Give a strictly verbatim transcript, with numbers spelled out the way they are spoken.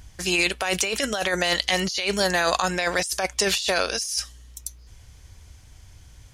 Reviewed by David Letterman and Jay Leno on their respective shows.